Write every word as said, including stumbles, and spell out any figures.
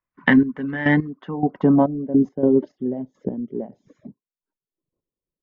And the men talked among themselves less and less.